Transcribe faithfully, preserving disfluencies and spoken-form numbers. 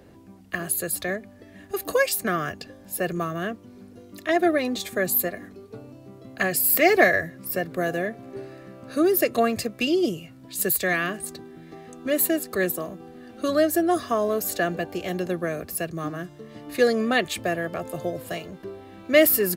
asked Sister. "Of course not," said Mama. "I have arranged for a sitter." "A sitter?" said Brother. "Who is it going to be?" Sister asked. "Missus Grizzle, who lives in the hollow stump at the end of the road," said Mama, feeling much better about the whole thing. "Missus